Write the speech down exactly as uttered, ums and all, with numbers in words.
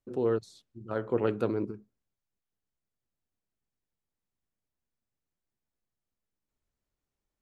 poder dar correctamente.